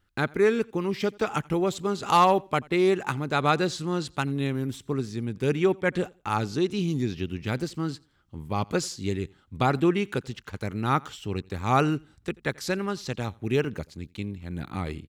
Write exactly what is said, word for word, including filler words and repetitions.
April کنۄہ شیتھ تہٕ اٹھووُہَس منٛز آو پٹیل احمد آبادس منٛز پننہِ میونسپل ذمہٕ دٲریَو پٮ۪ٹھٕ آزٲدی ہٕنٛدِس جدوجہدس منٛز واپس ییٚلہِ باردولی قحطٕچ خطرناک صورتحال تہٕ ٹیکسن منٛز سٮ۪ٹھاہ ہُرٮ۪ر گژھنہٕ کِنۍ ہٮ۪نہٕ آیہِ۔